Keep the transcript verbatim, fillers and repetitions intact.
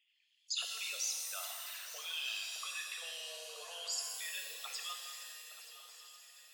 사돌이었습니다. 오늘 국가대표로 승리는 마지막